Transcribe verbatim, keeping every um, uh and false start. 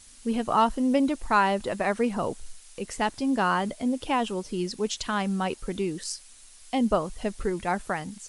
We have often been deprived of every hope, except in God and the casualties which time might produce, and both have proved our friends.